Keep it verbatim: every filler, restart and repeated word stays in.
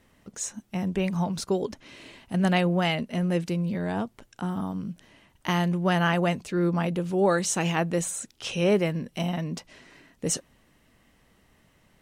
and being homeschooled. And then I went and lived in Europe. Um, and when I went through my divorce, I had this kid and, and this